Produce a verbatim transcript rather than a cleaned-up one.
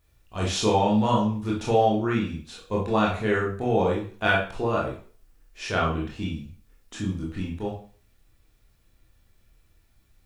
I saw among the tall reeds a black-haired boy at play," shouted he to the people.